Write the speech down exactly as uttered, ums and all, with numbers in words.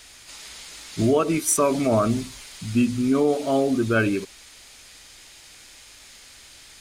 What if someone did know all the variables?